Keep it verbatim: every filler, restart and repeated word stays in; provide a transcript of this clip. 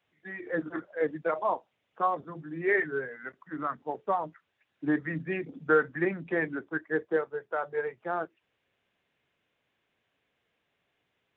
Puis, évidemment, sans oublier le, le plus important, les visites de Blinken, le secrétaire d'État américain,